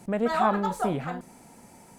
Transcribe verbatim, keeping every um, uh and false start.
ไม่ได้ทำสี่ห้า